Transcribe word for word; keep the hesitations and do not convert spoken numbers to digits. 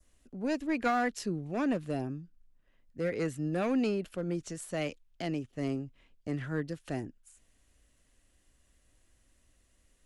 With regard to one of them, there is no need for me to say anything in her defense.